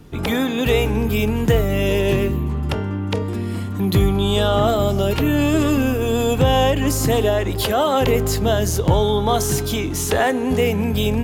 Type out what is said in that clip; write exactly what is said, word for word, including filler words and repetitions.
Gül renginde dünyaları verseler kâr etmez, olmaz ki sen dengin.